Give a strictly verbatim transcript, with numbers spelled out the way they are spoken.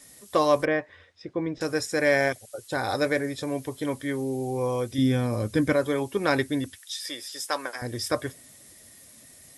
Ottobre si comincia ad essere, cioè ad avere diciamo un pochino più uh, di uh, temperature autunnali, quindi sì, si sta meglio, si sta più